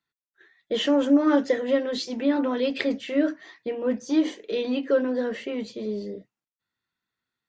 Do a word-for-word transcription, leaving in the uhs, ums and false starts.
Les changements interviennent aussi bien dans l'écriture, les motifs et l'iconographie utilisés.